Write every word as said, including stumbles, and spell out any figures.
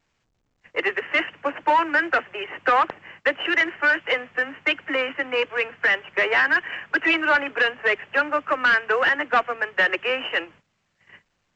It is the fifth postponement of these talks that should in first instance take place in neighboring French Guyana between Ronnie Brunswick's Jungle Commando and a government delegation.